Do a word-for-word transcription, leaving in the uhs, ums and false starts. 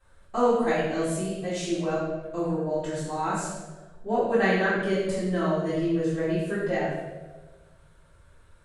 Oh, cried Elsie, as she wept over Walter's loss. What would I not give to know that he was ready for death!